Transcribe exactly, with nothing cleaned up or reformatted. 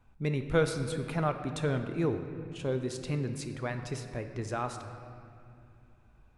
Many persons who cannot be termed ill show this tendency to anticipate disaster.